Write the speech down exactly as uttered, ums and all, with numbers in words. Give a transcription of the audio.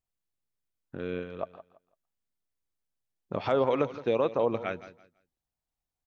آه لا. لو حابب اقول لك اختيارات اقول لك عادي.